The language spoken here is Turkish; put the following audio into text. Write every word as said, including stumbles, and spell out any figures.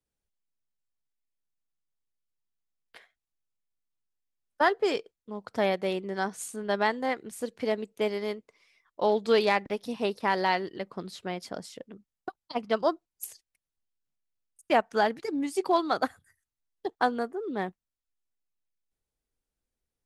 Güzel bir noktaya değindin aslında. Ben de Mısır piramitlerinin olduğu yerdeki heykellerle konuşmaya çalışıyorum. Çok merak ediyorum. O Mısır yaptılar. Bir de müzik olmadan. Anladın mı?